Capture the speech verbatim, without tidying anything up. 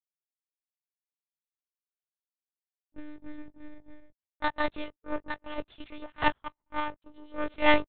嗯，那结果大概其实也还好啊，就是有些